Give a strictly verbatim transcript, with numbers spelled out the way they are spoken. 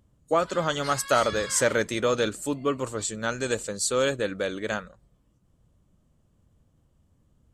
Cuatro años más tarde se retiró del fútbol profesional de Defensores de Belgrano.